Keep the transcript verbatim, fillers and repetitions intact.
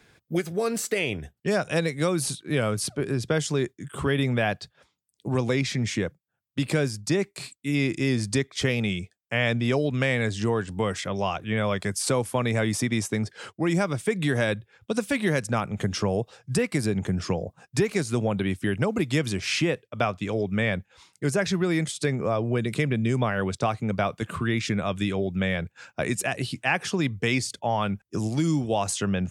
with one stain. Yeah, and it goes, you know, especially creating that relationship, because Dick is Dick Cheney and the old man is George Bush a lot. You know, like it's so funny how you see these things where you have a figurehead, but the figurehead's not in control. Dick is in control. Dick is the one to be feared. Nobody gives a shit about the old man. It was actually really interesting uh, when it came to Neumeier was talking about the creation of the old man. Uh, it's a- he actually based on Lew Wasserman